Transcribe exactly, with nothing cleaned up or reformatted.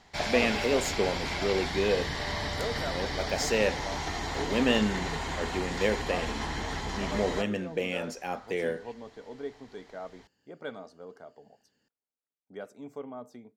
That band Halestorm is really good. Like I said, the women are doing their thing. We need more women bands out there. V hodnote odrieknutej kávy je pre nás veľká pomoc. Viac informácií